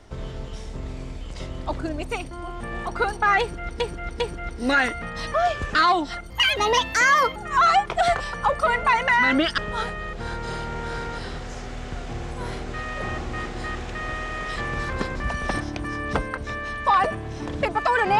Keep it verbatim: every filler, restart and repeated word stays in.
เอาคืนไปสิเอาคืนไปไม่เอามันไม่เอาเอาคืนไปแม่มันไม่ฝนปิดประตูเดี๋ยวนี้